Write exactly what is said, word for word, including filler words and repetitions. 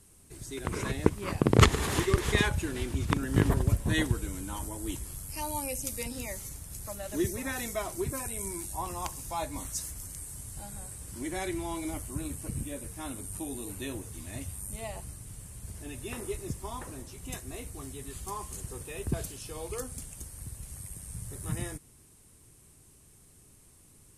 See what I'm saying? Yeah. If you go to capturing him, he's going to remember what they were doing, not what we did. How long has he been here from the other we, We've had him about, we've had him on and off for five months. Uh-huh. We've had him long enough to really put together kind of a cool little deal with him, eh? Yeah. And again, getting his confidence. You can't make one get his confidence, okay? Touch his shoulder. Put my hand.